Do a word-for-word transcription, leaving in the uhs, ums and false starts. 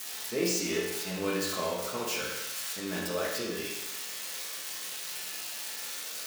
They see it in what is called culture, in mental activity.